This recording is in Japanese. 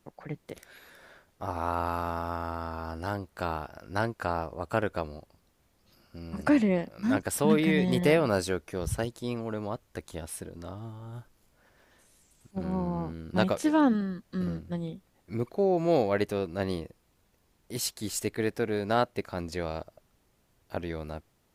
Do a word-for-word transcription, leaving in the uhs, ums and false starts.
これって。あー、なんか、なんかわかるかも。うわかん。るなん、なんかそなんかういう似たようね、な状況、最近俺もあった気がするな。うーそう、ん、まあなんか、一番、うん、うん。何向こうも割と何、意識してくれとるなって感じはあるような